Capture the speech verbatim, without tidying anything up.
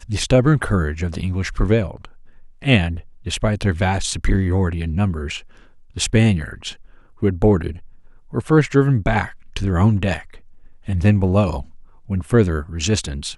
The stubborn courage of the English prevailed, and, despite their vast superiority in numbers, the Spaniards, who had boarded, were first driven back to their own deck, and then below, when further resistance